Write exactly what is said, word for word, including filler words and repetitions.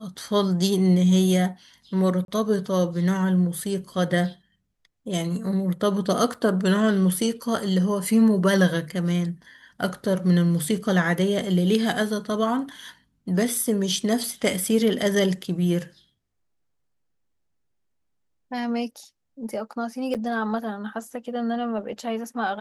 الأطفال دي إن هي مرتبطة بنوع الموسيقى ده، يعني مرتبطة أكتر بنوع الموسيقى اللي هو فيه مبالغة كمان أكتر من الموسيقى العادية اللي ليها أذى طبعا، بس مش نفس تأثير الأذى الكبير. فهماكي. انتي اقنعتيني جدا. عامة انا حاسة كده ان انا ما بقتش عايزة اسمع